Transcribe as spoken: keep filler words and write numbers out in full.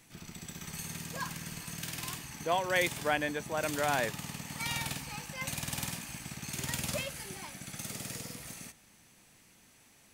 Don't race, Brendan. Just let him drive.